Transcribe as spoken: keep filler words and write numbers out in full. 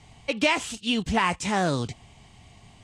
I guess you plateaued.